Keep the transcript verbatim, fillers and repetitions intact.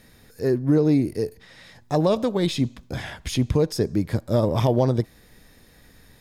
It really, it, I love the way she she puts it, because uh, how one of the